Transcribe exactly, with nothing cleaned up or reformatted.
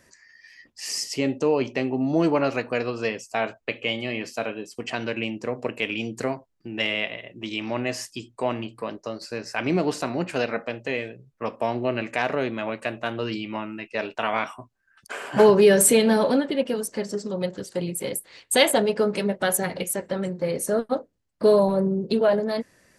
Siento y tengo muy buenos recuerdos de estar pequeño y estar escuchando el intro, porque el intro de Digimon es icónico. Entonces, a mí me gusta mucho. De repente lo pongo en el carro y me voy cantando Digimon de que al trabajo. Obvio, sí, no, uno tiene que buscar sus momentos felices. ¿Sabes a mí con qué me pasa exactamente eso? Con igual una